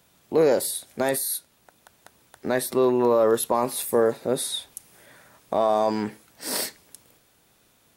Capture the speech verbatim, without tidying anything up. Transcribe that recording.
Look at this. Nice, nice little uh, response for this. Um,